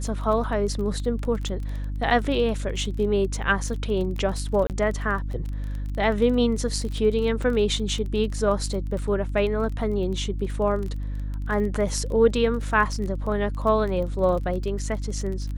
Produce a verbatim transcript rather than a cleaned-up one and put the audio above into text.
of Hull House most important, that every effort should be made to ascertain just what did happen, that every means of securing information should be exhausted before a final opinion should be formed, and this odium fastened upon a colony of law-abiding citizens.